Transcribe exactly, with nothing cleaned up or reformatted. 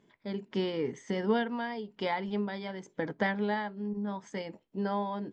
el que se duerma y que alguien vaya a despertarla, no sé, no,